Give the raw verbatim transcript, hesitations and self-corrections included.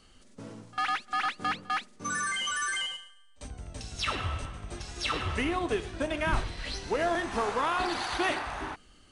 The field is thinning out. We're into round six.